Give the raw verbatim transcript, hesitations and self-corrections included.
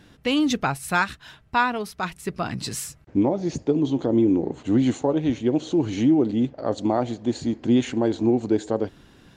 tem de passar para os participantes. Nós estamos no caminho novo. Juiz de Fora e região surgiu ali às margens desse trecho mais novo da estrada.